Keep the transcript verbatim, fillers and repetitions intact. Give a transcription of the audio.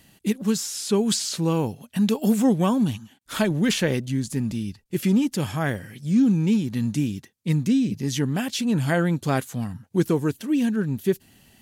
It was so slow and overwhelming. I wish I had used Indeed. If you need to hire, you need Indeed. Indeed is your matching and hiring platform with over three hundred fifty